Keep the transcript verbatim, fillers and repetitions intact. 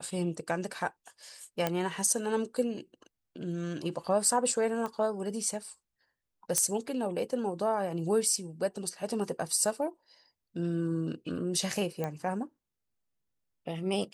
فهمتِك، عندِك حق. يعني أنا حاسة إن أنا ممكن إمم، يبقى قرار صعب شوية إن أنا أقرر ولادي يسافروا، بس ممكن لو لقيت الموضوع يعني worthy وبجد مصلحتهم هتبقى في السفر، إمم، مش هاخاف يعني، فاهمة؟ فاهماكِ.